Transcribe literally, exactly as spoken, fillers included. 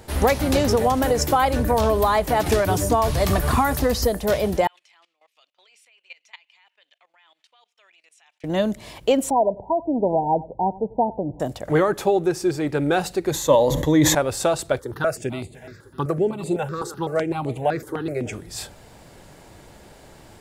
Breaking news, a woman is fighting for her life after an assault at MacArthur Center in downtown Norfolk. Police say the attack happened around twelve thirty this afternoon inside a parking garage at the shopping center. We are told this is a domestic assault. Police have a suspect in custody, but the woman is in the hospital right now with life-threatening injuries.